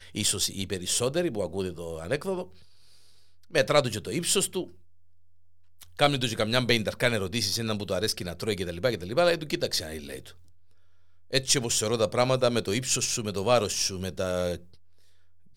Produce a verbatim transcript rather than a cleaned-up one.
ίσως οι περισσότεροι που ακούτε το ανέκδοτο, μετρά του και το ύψος του, κάνει του και καμιά πενήντα ερωτήσεις, έναν που του αρέσει να τρώει κτλ. Αλλά λέει του, κοίταξε, λέει του. Έτσι όπως θεωρώ τα πράγματα, με το ύψος σου, με το βάρος σου, με τα